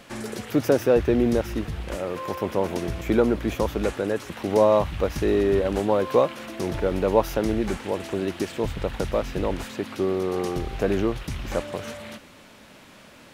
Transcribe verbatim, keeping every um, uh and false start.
Toute sincérité, mille merci euh, pour ton temps aujourd'hui. Je suis l'homme le plus chanceux de la planète de pouvoir passer un moment avec toi. Donc euh, d'avoir cinq minutes, de pouvoir te poser des questions sur ta prépa, c'est énorme. Je sais que tu as les jeux qui s'approchent.